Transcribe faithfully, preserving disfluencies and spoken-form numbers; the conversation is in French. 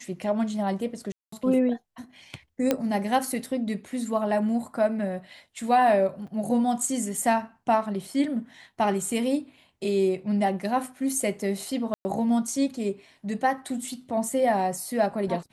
je fais clairement une généralité parce que je pense qu'il Oui, faut oui. que on a grave ce truc de plus voir l'amour comme, euh, tu vois, euh, on, on romantise ça par les films, par les séries, et on a grave plus cette fibre romantique et de pas tout de suite penser à ce à quoi les garçons